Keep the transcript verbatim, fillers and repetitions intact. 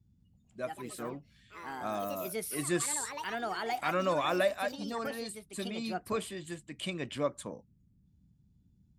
Definitely so. Uh, it's just, it's just I don't know. I like. I don't know. I like. I, you know what it is? To me, Push is just the king of drug talk.